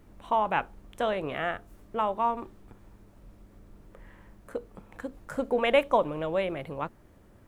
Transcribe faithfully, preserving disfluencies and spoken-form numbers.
พอแบบเจออย่างเงี้ยเราก็คือคือคือกูไม่ได้โกรธมึงนะเว้ยหมายถึงว่า